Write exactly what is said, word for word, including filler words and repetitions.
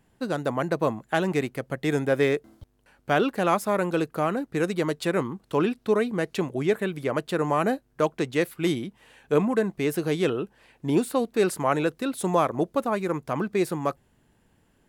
அந்த மண்டபம் அலங்கரிக்கப்பட்டிருந்தது. பல்கலாசாரங்களுக்கான பிரதியமைச்சரும் தொழில்துறை மற்றும் உயர்கல்வி அமைச்சருமான டாக்டர் ஜெஃப் லீ எம்முடன் பேசுகையில், நியூ சவுத் வேல்ஸ் மாநிலத்தில் சுமார் முப்பதாயிரம் தமிழ் பேசும் மக்கள்